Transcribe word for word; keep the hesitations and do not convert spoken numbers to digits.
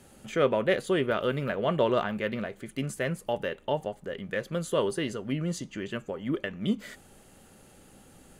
sure about that. So if you are earning like one dollar, I'm getting like fifteen cents off that off of the investment. So I would say it's a win-win situation for you and me.